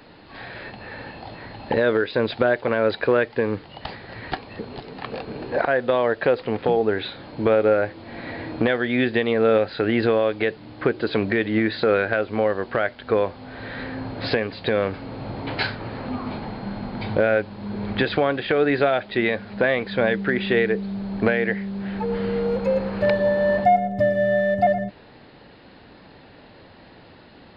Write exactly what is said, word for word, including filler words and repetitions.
ever since back when I was collecting high dollar custom folders, but uh, never used any of those, so these will all get put to some good use, so it has more of a practical sense to them. Uh, just wanted to show these off to you. Thanks, I appreciate it. Later.